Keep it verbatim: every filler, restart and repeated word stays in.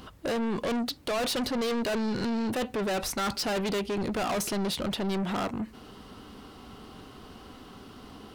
ähm, und deutsche Unternehmen dann einen Wettbewerbsnachteil wieder gegenüber ausländischen Unternehmen haben.